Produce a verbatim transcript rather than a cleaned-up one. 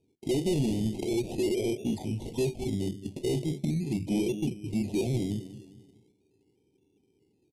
Government also offers instructions of other things a graphic design.